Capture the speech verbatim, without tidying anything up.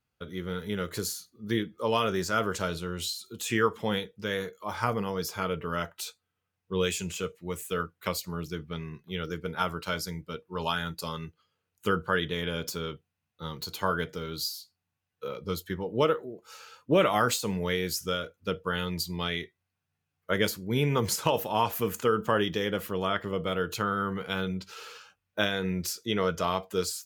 even, you know, because the a lot of these advertisers, to your point, they haven't always had a direct relationship with their customers. They've been, you know, they've been advertising, but reliant on third-party data to um, to target those uh, those people. What are, what are some ways that that brands might, I guess, wean themselves off of third-party data, for lack of a better term, and and you know, adopt this